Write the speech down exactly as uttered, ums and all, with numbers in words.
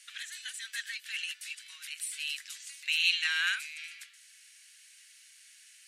La presentación del rey Felipe, pobrecito. Vela.